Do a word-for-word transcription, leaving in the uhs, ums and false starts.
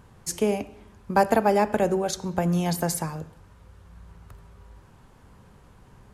Esquer va treballar per a dues companyies de sal.